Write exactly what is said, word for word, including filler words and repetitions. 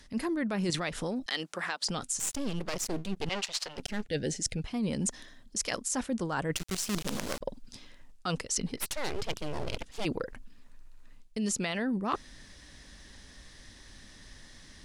Encumbered by his rifle, and perhaps not sustained by so deep an interest in the captive as his companions, the scout suffered the latter to precede him a little, Uncas in his turn taking the lead of Heyward. In this manner, Rob